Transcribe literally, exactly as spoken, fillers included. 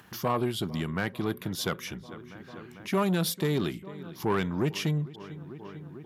Fathers of the Immaculate Conception. Join us daily for enriching